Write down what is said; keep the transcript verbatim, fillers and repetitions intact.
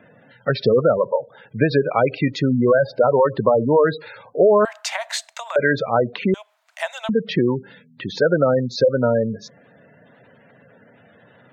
are still available. Visit I Q two U S dot org to buy yours, or text the letters I Q and the number two to seven nine seven nine.